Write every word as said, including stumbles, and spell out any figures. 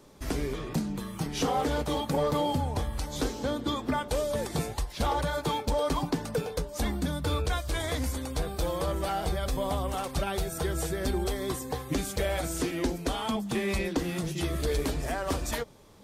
Chorando por um, sentando pra dois. Chorando por um, sentando pra três. Rebola, rebola pra esquecer o ex. Esquece o mal que ele te fez.